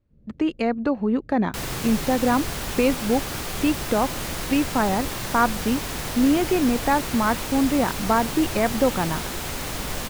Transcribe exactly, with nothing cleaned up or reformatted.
ᱵᱟᱹᱲᱛᱤ ᱮᱯ ᱫᱚ ᱦᱩᱭᱩᱜ ᱠᱟᱱᱟ Instagram, Facebook, TikTok, free fire, PUBG. ᱱᱤᱭᱟᱹ ᱜᱮ ᱱᱮᱛᱟᱨ ᱥᱢᱟᱨᱴᱯᱷᱳᱱ ᱨᱮᱭᱟᱜ ᱵᱟᱹᱲᱛᱤ ᱮᱯ ᱫᱚ ᱠᱟᱱᱟ᱾